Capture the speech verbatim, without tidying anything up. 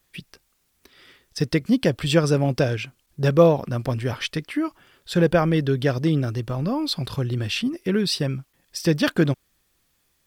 fuite. Cette technique a plusieurs avantages. D'abord, d'un point de vue architecture, cela permet de garder une indépendance entre les machines et le S I E M. C'est-à-dire que dans